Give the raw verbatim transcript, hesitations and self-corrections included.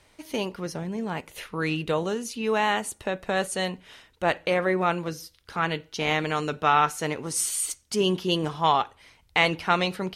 I think was only like three dollars U S per person, but everyone was kind of jamming on the bus and it was stinking hot. And coming from